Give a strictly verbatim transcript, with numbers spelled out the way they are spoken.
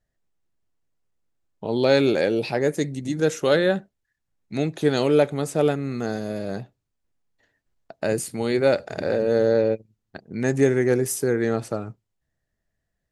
والله ال- الحاجات الجديدة شوية، ممكن اقول لك مثلا آه، اسمه ايه ده، آه، نادي الرجال السري مثلا.